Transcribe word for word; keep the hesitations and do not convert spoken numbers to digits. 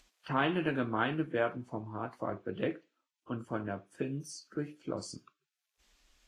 Teile der Gemeinde werden vom Hartwald bedeckt und von der Pfinz durchflossen.